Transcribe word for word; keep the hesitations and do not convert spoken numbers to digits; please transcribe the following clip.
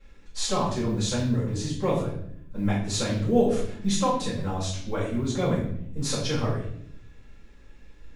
started on the same road as his brother, and met the same dwarf, who stopped him and asked where he was going in such a hurry.